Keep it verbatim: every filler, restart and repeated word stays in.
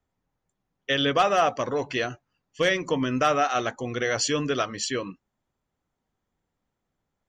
Elevada a parroquia, fue encomendada a la Congregación de la Misión.